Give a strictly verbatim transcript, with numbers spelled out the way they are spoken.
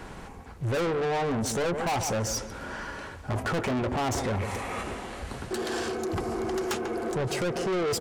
very long and slow process of cooking the pasta. The trick here is